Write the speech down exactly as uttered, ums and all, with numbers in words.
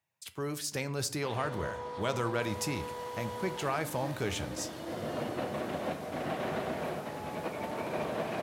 Proof stainless steel hardware, weather-ready teak, and quick-dry foam cushions.